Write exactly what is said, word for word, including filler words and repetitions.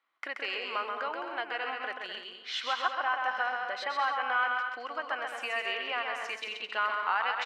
कृते मंगौ नगरं प्रति श्वः प्रातः दशवादनात् पूर्वतनस्य रेल्यानस्य चीटिकाम् आरक्ष।